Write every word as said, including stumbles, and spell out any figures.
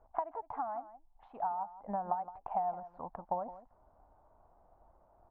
Had a good time? She asked in a light, careless sort of voice.